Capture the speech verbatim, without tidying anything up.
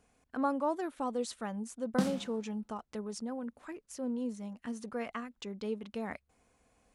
Among all their father's friends, the Burney children thought there was no one quite so amusing as the great actor David Garrick.